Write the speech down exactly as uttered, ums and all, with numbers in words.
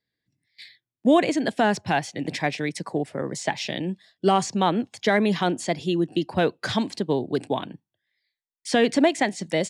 Ward isn't the first person in the Treasury to call for a recession. Last month, Jeremy Hunt said he would be, quote, comfortable with one. So to make sense of this,